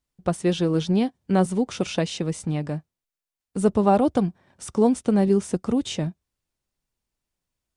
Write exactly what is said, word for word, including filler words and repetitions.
по свежей лыжне на звук шуршащего снега. За поворотом склон становился круче.